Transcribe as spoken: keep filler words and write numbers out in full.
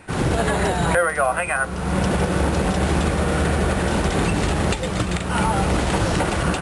Here we go, hang on.